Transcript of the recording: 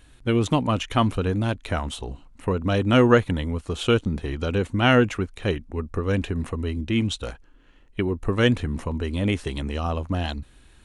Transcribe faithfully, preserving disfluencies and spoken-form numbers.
There was not much comfort in that counsel, for it made no reckoning with the certainty that if marriage with Kate would prevent him from being Deemster, it would prevent him from being anything in the Isle of Man.